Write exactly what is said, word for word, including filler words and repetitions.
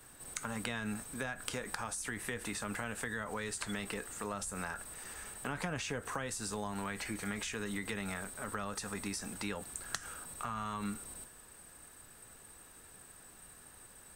And again, that kit costs three hundred fifty dollars, so I'm trying to figure out ways to make it for less than that. And I'll kind of share prices along the way too, to make sure that you're getting a, a relatively decent deal. Um,